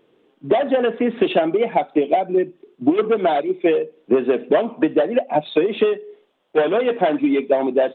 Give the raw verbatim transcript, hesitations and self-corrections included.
در جلسه سه‌شنبه هفته قبل بورد معروف رزرو بانک به دلیل افزایش بالای پنجاه و یک دهم درصد